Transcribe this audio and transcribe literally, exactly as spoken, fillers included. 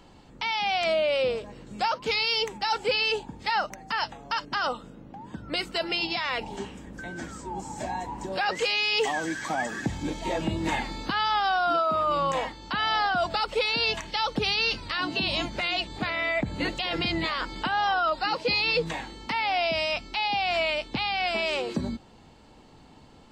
Hey! Go King! Go D! Go! Oh! Oh! Oh! Mister Miyagi. Go King! Look at me now. Oh! Oh! Go King! Go King! I'm getting fake bird. Look at me now. Oh! Go King! Hey! Hey! Hey!